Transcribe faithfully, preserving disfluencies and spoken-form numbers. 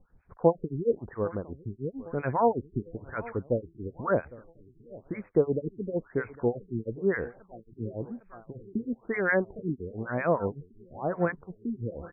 Flossing went into her medicine and have always kept in touch with those with risk. She stayed at the Berkshire School for years, and when she was clear and tender in my own, I went to see her.